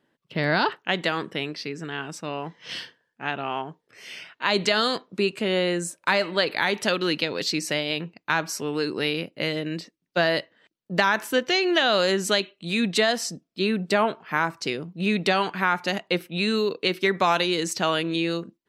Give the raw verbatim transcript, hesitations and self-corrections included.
Kara? I don't think she's an asshole at all. I don't, because I like, I totally get what she's saying. Absolutely. And, but that's the thing though, is like, you just, you don't have to, you don't have to, if you, if your body is telling you